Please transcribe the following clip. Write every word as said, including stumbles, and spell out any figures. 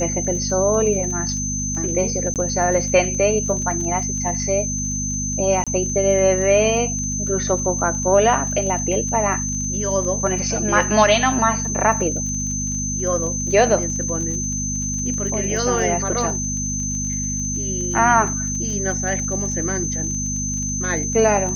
Vejez del Sol y demás. Antes, sí. Yo recuerdo ser adolescente y compañeras echarse eh, aceite de bebé, incluso Coca-Cola en la piel para yodo, ponerse más, moreno más rápido. Yodo. Yodo. También se ponen. Y porque Oye, el yodo no es marrón. Y, ah. y no sabes cómo se manchan. Mal. Claro.